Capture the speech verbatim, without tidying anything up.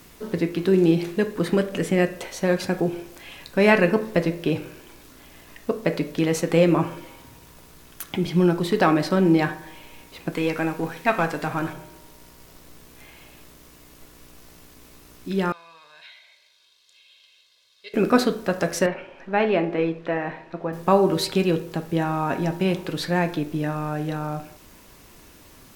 õppetüki tunni lõpus mõtlesin, et see oleks nagu ka järg õppetüki, õppetükile see teema, mis mul nagu südames on ja mis ma teiega nagu jagada tahan. Ja ütleme, kasutatakse väljendeid nagu, et Paulus kirjutab ja, ja Peetrus räägib ja, ja